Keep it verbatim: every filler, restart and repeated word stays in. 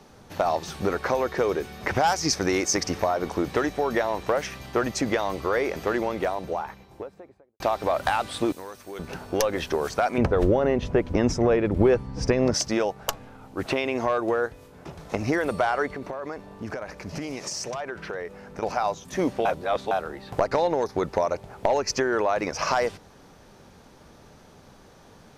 valves that are color-coded. Capacities for the eight sixty-five include thirty-four gallon fresh, thirty-two gallon gray, and thirty-one gallon black. Let's take a second to talk about Absolute Northwood luggage doors. That means they're one inch thick, insulated with stainless steel retaining hardware. And here in the battery compartment, you've got a convenient slider tray that'll house two full house batteries. Like all Northwood product, all exterior lighting is high